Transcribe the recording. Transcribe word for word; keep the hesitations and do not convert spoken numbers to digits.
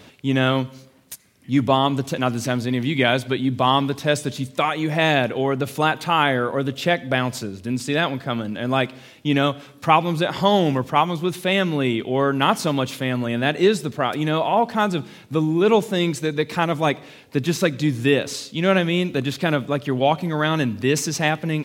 You know, you bombed the, te- not this happens to any of you guys, but you bombed the test that you thought you had, or the flat tire, or the check bounces. Didn't see that one coming. And like, you know, problems at home, or problems with family, or not so much family, and that is the problem. You know, all kinds of the little things that, that kind of like, that just like do this. You know what I mean? That just kind of like you're walking around and this is happening